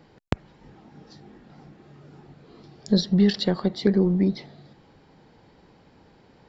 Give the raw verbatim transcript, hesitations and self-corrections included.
сбер тебя хотели убить